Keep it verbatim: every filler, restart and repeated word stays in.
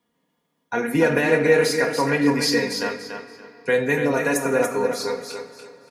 Al via Berger scattò meglio di Senna, prendendo la testa della corsa.